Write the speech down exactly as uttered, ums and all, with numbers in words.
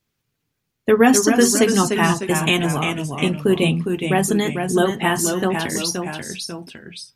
The rest, the rest of the signal path is analog, analog including, including resonant, low-pass filters. filters.